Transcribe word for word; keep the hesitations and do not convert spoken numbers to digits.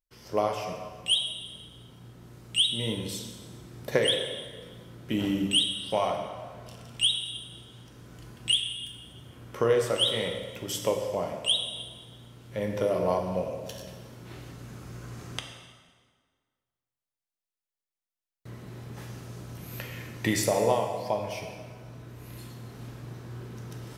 Flushing means take, be fine. Press again to stop fine. Enter alarm mode. Disalarm function.